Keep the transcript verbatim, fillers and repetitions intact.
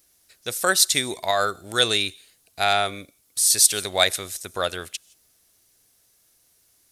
The first two are really um, sister, the wife of the brother of